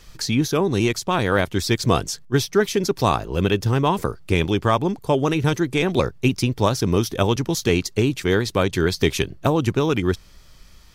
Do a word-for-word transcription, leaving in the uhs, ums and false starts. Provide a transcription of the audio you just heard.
Use only. Expire after six months. Restrictions apply. Limited time offer. Gambling problem? Call one eight hundred gambler. eighteen plus in most eligible states. Age varies by jurisdiction. Eligibility restrictions.